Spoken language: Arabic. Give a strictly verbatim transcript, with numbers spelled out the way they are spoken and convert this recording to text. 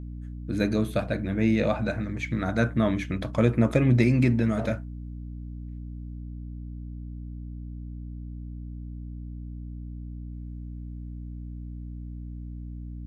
وازاي اتجوزت واحدة أجنبية، واحدة احنا مش من عاداتنا ومش من تقاليدنا، وكانوا متضايقين جدا وقتها.